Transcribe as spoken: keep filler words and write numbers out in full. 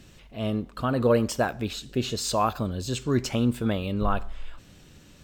and kind of got into that vicious cycle, and it was just routine for me. And like,